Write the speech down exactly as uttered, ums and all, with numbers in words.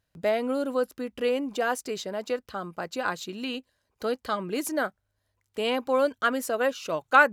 बेंगळूर वचपी ट्रेन ज्या स्टेशनाचेर थांबपाची आशिल्ली थंय थांबलीच ना तें पळोवन आमी सगळे शॉकाद.